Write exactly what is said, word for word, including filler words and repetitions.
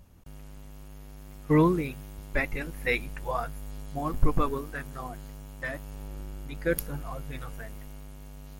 Ruling, Patel said it was "more probable than not" that Nickerson was innocent.